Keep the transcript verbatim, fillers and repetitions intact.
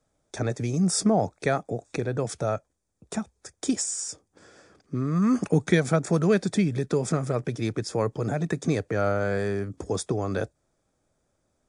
Kan ett vin smaka och eller dofta kattkiss? Mm. Och för att få då ett tydligt och framförallt begripligt svar på den här lite knepiga påståendet